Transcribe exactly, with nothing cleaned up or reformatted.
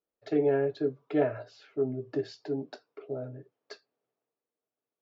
Letting out of gas from the distant planet.